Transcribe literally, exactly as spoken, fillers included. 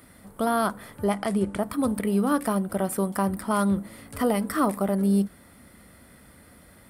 กล้าและอดีตรัฐมนตรีว่าการกระทรวงการคลังแถลงข่าวกรณี